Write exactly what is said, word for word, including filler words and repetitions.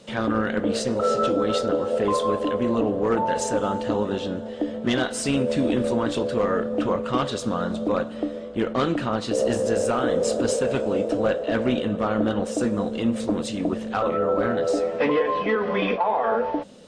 encounter, every single situation that we're faced with, every little word that's said on television may not seem too influential to our to our conscious minds, but your unconscious is designed specifically to let every environmental signal influence you without your awareness. And yet here we are,